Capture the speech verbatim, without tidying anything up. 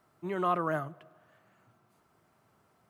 when you're not around.